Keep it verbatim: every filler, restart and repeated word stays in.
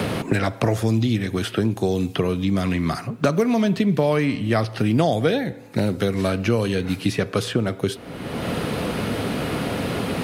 nell'approfondire questo incontro di mano in mano. Da quel momento in poi gli altri nove, eh, per la gioia di chi si appassiona a questo